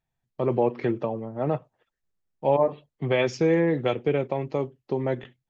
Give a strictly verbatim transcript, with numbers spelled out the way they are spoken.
मतलब बहुत खेलता हूँ मैं, है ना। और वैसे घर पे रहता हूँ तब तो मैं